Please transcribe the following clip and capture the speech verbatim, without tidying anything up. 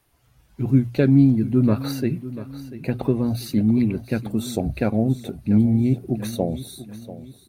Rue Camille Demarçay, quatre-vingt-six mille quatre cent quarante Migné-Auxances